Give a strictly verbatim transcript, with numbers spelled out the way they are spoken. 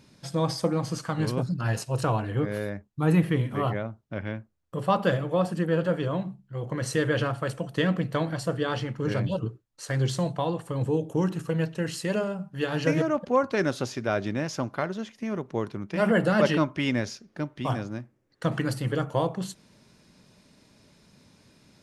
nossa- sobre nossos caminhos Oh, profissionais, outra hora, viu? é, Mas enfim, ó, legal. Aham, o fato é, eu gosto de viajar de avião. Eu comecei a viajar faz pouco tempo, então essa viagem para o Rio de é. Janeiro, saindo de São Paulo, foi um voo curto e foi minha terceira viagem de Tem avião. aeroporto aí na sua cidade, né? São Carlos, acho que tem aeroporto, não Na tem? Ou é verdade, Campinas? ó, Campinas, né? Campinas tem Viracopos,